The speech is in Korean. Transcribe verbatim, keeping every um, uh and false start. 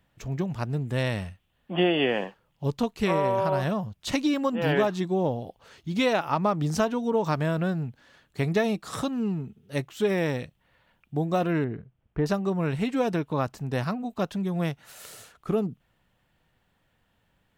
종종 봤는데 예, 예. 어떻게 어... 하나요? 책임은 예. 누가 지고 이게 아마 민사적으로 가면은 굉장히 큰 액수의 뭔가를 배상금을 해줘야 될 것 같은데 한국 같은 경우에 그런